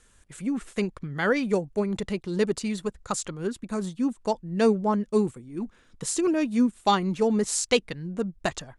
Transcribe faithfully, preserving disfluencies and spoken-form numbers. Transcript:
If you think, Mary, you're going to take liberties with customers because you've got no one over you, the sooner you find you're mistaken, the better.